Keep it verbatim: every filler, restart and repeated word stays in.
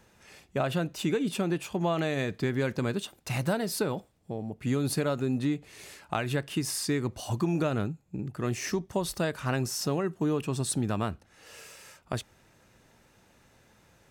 이 아샨티가 이천 년대 초반에 데뷔할 때만 해도 참 대단했어요. 어, 뭐 비욘세라든지 알리샤 키스의 그 버금가는 그런 슈퍼스타의 가능성을 보여줬었습니다만